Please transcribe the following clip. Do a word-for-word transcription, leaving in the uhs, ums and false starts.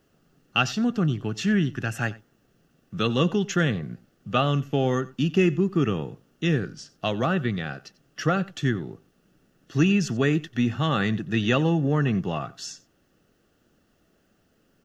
足元にご注意ください。The local train bound for Ikebukuro is arriving at track two. Please wait behind the yellow warning blocks.